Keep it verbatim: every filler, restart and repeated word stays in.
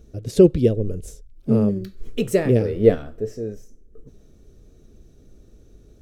uh, the soapy elements. Um, mm. Exactly. Yeah. yeah. This is